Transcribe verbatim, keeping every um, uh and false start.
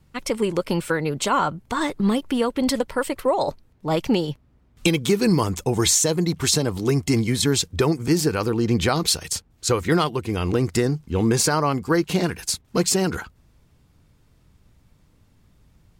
Actively looking for a new job, but might be open to the perfect role, like me. In a given month, over seventy percent of LinkedIn users don't visit other leading job sites. So if you're not looking on LinkedIn, you'll miss out on great candidates, like Sandra.